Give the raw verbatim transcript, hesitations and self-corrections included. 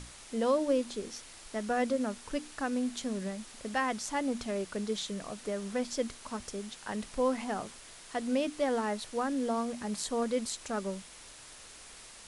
Low wages, the burden of quick-coming children, the bad sanitary condition of their wretched cottage, and poor health had made their lives one long and sordid struggle.